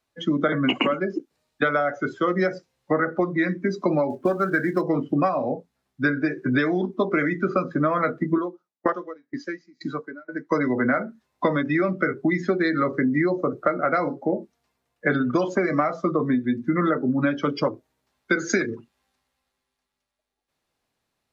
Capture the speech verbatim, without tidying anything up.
tributarias mensuales y a las accesorias correspondientes como autor del delito consumado del de, de hurto previsto y sancionado en el artículo cuatrocientos cuarenta y seis, incisos penales del Código Penal, cometido en perjuicio del ofendido Forestal Arauco el doce de marzo del dos mil veintiuno en la comuna de Cholchol. Tercero,